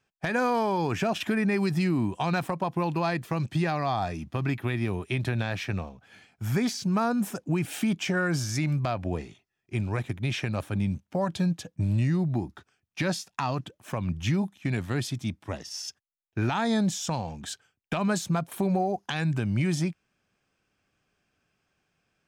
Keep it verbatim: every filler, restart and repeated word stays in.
Hello, Georges Collinet with you on Afropop Worldwide from P R I, Public Radio International. This month we feature Zimbabwe in recognition of an important new book just out from Duke University Press. Lion Songs, Thomas Mapfumo and the Music